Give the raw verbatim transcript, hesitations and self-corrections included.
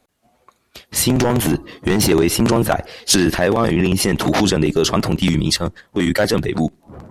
新庄子原写为新庄仔，是台湾云林县土库镇的一个传统地域名称，位于该镇北部。